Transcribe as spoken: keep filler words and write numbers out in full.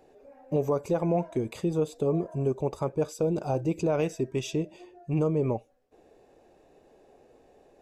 On voit clairement que Chrysostome ne contraint personne à déclarer ses péchés nommément.